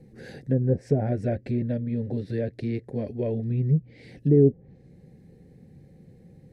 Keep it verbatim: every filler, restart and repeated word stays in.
na nasaha zake na miongozo yake kwa waumini. Leo